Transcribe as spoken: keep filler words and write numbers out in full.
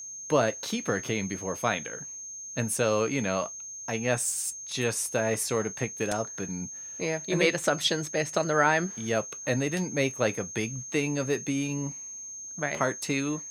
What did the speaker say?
But Keeper came before Finder. And so, you know, I guess just I sort of picked it up and... Yeah, you and made they, assumptions based on the rhyme. Yep. And they didn't make like a big thing of it being right. part two.